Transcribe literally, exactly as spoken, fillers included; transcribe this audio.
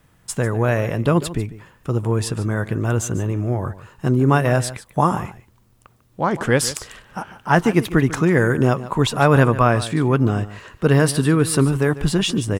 their, their way, way and don't, don't speak for the voice of American medicine anymore. And you might ask, why? Why, Chris? I, I think it's pretty clear. Now, of course, I would have a biased view, wouldn't I? But it has to do with some of their positions they